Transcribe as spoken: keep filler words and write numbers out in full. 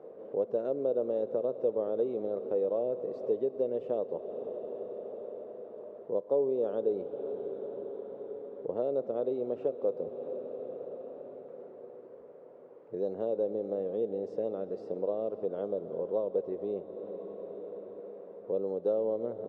وتأمل ما يترتب عليه من الخيرات استجد نشاطه وقوي عليه وهانت عليه مشقته. إذن هذا مما يعين الإنسان على الاستمرار في العمل والرغبة فيه والمداومة